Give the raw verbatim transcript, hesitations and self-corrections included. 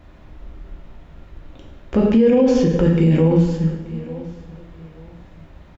папиросы папиросы